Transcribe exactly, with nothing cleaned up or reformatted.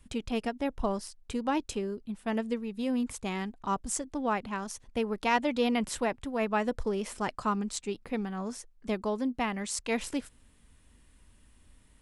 to take up their posts two by two in front of the reviewing stand opposite the White House, they were gathered in and swept away by the police like common street criminals, their golden banners scarcely